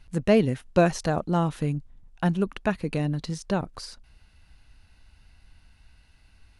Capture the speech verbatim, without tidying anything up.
The bailiff burst out laughing and looked back again at his ducks.